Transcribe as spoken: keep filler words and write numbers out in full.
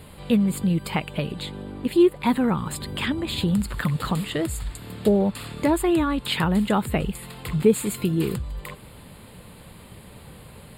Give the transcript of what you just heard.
In this new tech age, if you've ever asked, can machines become conscious? Or does A I challenge our faith? This is for you.